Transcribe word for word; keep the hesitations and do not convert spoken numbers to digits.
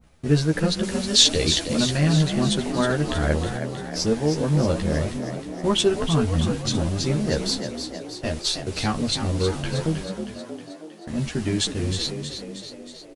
It is the custom of the state, when a man has once acquired a title, civil or military, to force it upon him as long as he lives. Hence, the countless number of titles introduced as